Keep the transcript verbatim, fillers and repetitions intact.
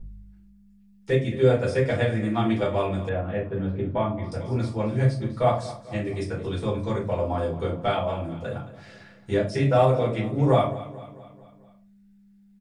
Teki työtä sekä Helsingin Namikan valmentajana että myöskin pankissa, kunnes vuonna yhdeksänkymmentäkaksi Henrikistä tuli Suomen koripallomaajoukkojen päävalmentaja. Ja siitä alkoikin ura